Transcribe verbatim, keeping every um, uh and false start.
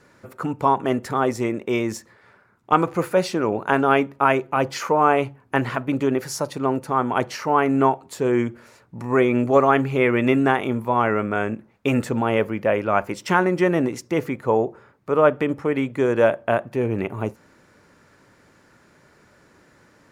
Compartmentizing is, I'm a professional and I, I, I try and have been doing it for such a long time. I try not to bring what I'm hearing in that environment into my everyday life. It's challenging and it's difficult, but I've been pretty good at, at doing it. I